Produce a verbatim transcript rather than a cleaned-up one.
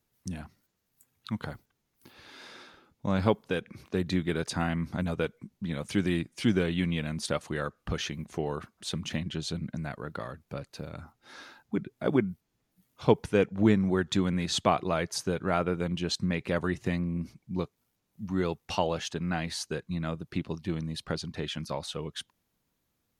Yeah. Okay. Well, I hope that they do get a time. I know that, you know, through the through the union and stuff, we are pushing for some changes in, in that regard. But uh, would I would hope that when we're doing these spotlights, that rather than just make everything look real polished and nice, that, you know, the people doing these presentations also exp-